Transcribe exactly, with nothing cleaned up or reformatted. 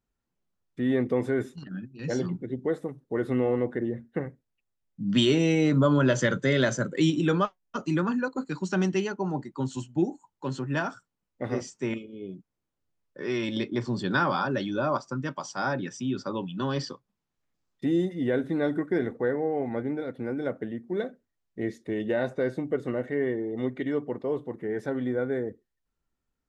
Sí, entonces ya le Eso. quité su puesto, por eso no, no quería. Bien, vamos, la acerté, la acerté. Y, y lo más, y lo más loco es que justamente ella como que con sus bugs, con sus lag, Ajá. este, eh, le, le funcionaba, ¿ah? Le ayudaba bastante a pasar y así, o sea, dominó eso. Sí, y al final creo que del juego, más bien de- al final de la película, este, ya hasta es un personaje muy querido por todos porque esa habilidad de